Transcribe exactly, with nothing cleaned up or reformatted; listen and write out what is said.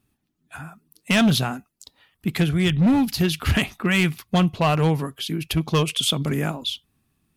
uh, Amazon because we had moved his gra- grave one plot over because he was too close to somebody else.